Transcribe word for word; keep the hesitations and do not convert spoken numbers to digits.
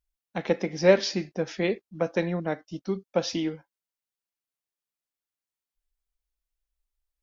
Aquest exèrcit, de fet, va tenir una actitud passiva.